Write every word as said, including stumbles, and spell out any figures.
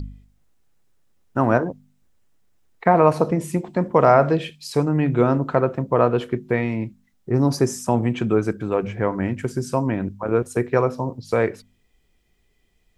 Não, ela, cara, ela só tem cinco temporadas. Se eu não me engano, cada temporada acho que tem. Eu não sei se são vinte e dois episódios realmente ou se são menos, mas eu sei que elas são.